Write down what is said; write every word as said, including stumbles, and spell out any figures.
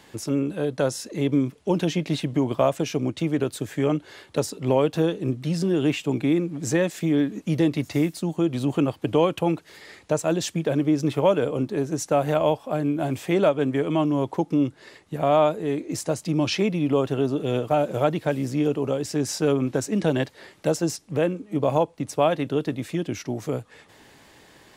Dass eben unterschiedliche biografische Motive dazu führen, dass Leute in diese Richtung gehen. Sehr viel Identitätssuche, die Suche nach Bedeutung, das alles spielt eine wesentliche Rolle. Und es ist daher auch ein, ein Fehler, wenn wir immer nur gucken, ja, ist das die Moschee, die die Leute radikalisiert, oder ist es äh, das Internet? Das ist, wenn überhaupt, die zweite, die dritte, die vierte Stufe.